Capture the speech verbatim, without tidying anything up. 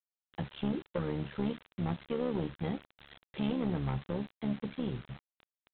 acute or increased muscular weakness, pain in the muscles, and fatigue.